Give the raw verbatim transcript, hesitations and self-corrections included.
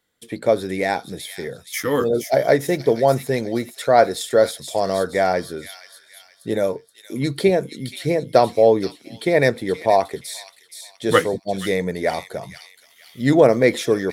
because of the atmosphere. Sure. You know, I, I think the one thing we try to stress upon our guys is, you know, you can't you can't dump all your you can't empty your pockets just right. for one game and the outcome. You want to make sure your